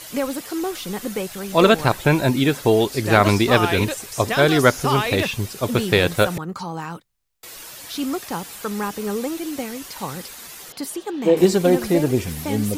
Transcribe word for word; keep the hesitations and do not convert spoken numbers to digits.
There was a commotion at the bakery Oliver door. Taplin and Edith Hall examined the evidence of Stand early aside. representations of the theatre. Someone call out. She looked up from wrapping a lingonberry tart to see a man. There is a very clear division in the